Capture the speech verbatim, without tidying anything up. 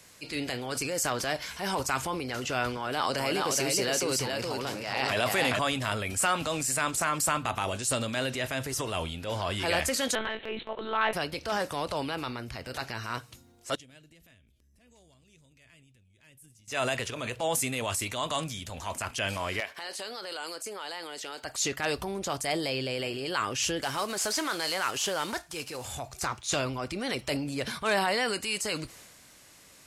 斷定我自己嘅細路仔喺學習方面有障礙啦，我哋喺呢個小時咧都會同你討論嘅。係啦，歡迎你 call in 下零三九四三三三八八，或者上到 Melody F M Facebook 留言都可以嘅。係啦，即想上喺 Facebook Live， 亦都喺嗰度咧問問題都得㗎吓。守住 Melody F M， 聽過王力宏嘅愛你等於愛自己之後咧，繼續今日嘅多士你話事，講一講兒童學習障礙嘅。係啦，除咗我哋兩個之外咧，我哋仲有特殊教育工作者李李李李老師㗎。好，咁啊，首先問下李老師啦，乜嘢叫學習障礙？點樣嚟定義啊？我哋喺咧嗰啲即係。